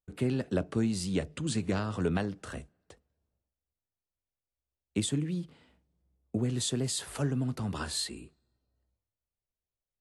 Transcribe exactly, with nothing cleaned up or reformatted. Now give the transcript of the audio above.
lequel la poésie à tous égards le maltraite, et celui où elle se laisse follement embrasser.